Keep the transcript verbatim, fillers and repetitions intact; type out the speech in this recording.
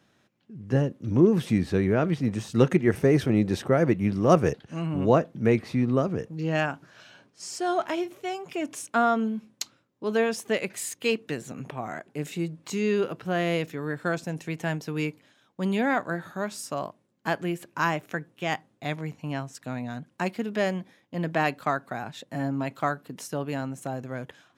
that moves you. So you obviously just look at your face when you describe it. You love it. Mm-hmm. What makes you love it? Yeah. So I think it's, um, well, there's the escapism part. If you do a play, if you're rehearsing three times a week, when you're at rehearsal, at least I forget everything else going on. I could have been in a bad car crash and my car could still be on the side of the road.